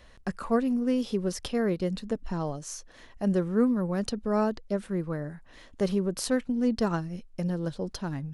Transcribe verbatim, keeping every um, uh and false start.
Accordingly he was carried into the palace, and the rumour went abroad everywhere that he would certainly die in a little time.